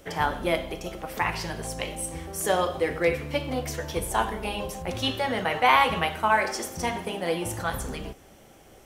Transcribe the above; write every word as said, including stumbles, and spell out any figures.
yet they take up a fraction of the space. So they're great for picnics, for kids' soccer games. I keep them in my bag, in my car. It's just the type of thing that I use constantly.